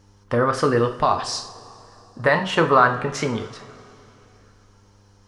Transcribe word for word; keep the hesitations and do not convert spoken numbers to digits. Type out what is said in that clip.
There was a little pause. Then Chauvelin continued.